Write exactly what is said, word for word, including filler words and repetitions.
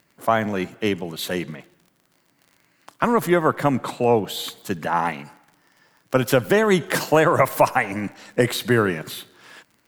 finally able to save me. I don't know if you ever come close to dying, but it's a very clarifying experience.